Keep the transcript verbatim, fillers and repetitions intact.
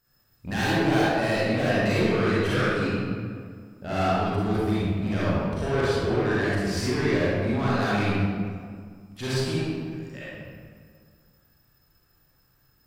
Now you got uh, you got a neighbor in Turkey uh, with, with the you know porous border next to Syria. You want, I mean, just keep